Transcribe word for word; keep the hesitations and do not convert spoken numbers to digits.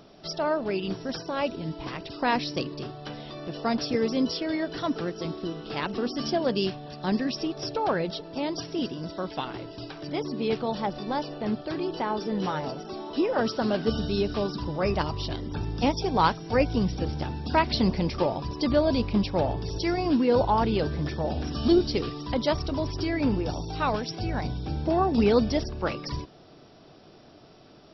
Star rating for side impact crash safety. The Frontier's interior comforts include cab versatility, under-seat storage, and seating for five. This vehicle has less than thirty thousand miles. Here are some of this vehicle's great options: anti-lock braking system, traction control, stability control, steering wheel audio controls, Bluetooth, adjustable steering wheel, power steering, four-wheel disc brakes,